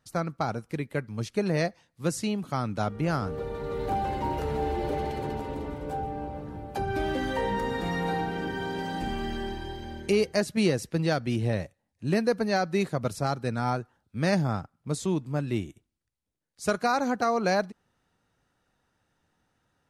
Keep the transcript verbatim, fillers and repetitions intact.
Pakistan Bharat cricket मुश्किल है, वसीम खान दा बयान। A S B S Punjabi है, लेंदे पंजाब दी खबरसार दे नाल मैं हां मसूद मल्ली। सरकार हटाओ लहर